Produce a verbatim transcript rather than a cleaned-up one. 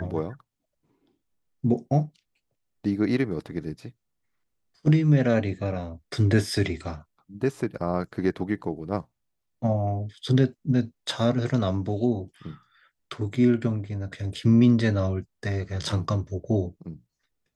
뭐야? 뭐, 어? 리그 이름이 어떻게 되지? 프리메라 리가랑 분데스리가. 분데스리 아 그게 독일 거구나. 어, 근데, 근데 잘은 안 보고, 음, 독일 경기는 그냥 김민재 나올 때 그냥 음, 잠깐 보고, 음.